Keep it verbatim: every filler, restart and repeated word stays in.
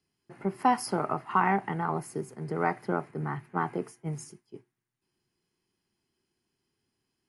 Professor of Higher Analysis and Director of the Mathematics Institute.